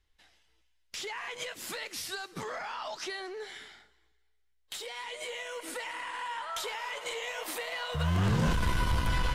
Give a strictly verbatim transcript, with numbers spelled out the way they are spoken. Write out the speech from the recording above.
Can you fix the broken? Can you feel? Can you feel the